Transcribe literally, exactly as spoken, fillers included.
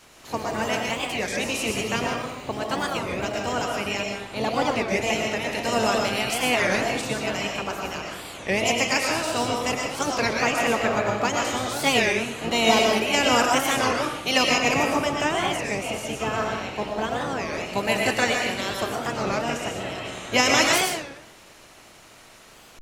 Juan Manuel Eganet y os visibilizamos, como estamos haciendo durante toda la feria, el apoyo que pide el Ayuntamiento de todos los almerienses a la inclusión y a la discapacidad. En este caso son, cerca, son tres países los que me acompañan, son seis de Almería, los artesanos, y lo que queremos comentar es que se siga comprando el comercio tradicional, fomentando la artesanía. Y además